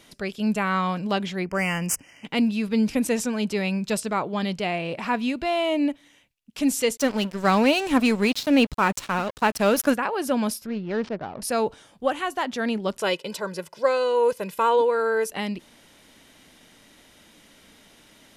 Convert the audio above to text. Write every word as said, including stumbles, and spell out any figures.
breaking down luxury brands, and you've been consistently doing just about one a day. Have you been consistently growing? Have you reached any plateau plateaus? Because that was almost three years ago. So what has that journey looked like in terms of growth and followers? And